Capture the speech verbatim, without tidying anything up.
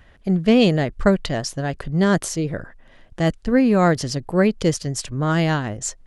In vain I protest that I could not see her. That three yards is a great distance to my eyes.